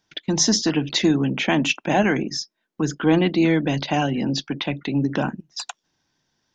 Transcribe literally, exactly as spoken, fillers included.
It consisted of two entrenched batteries with grenadier battalions protecting the guns.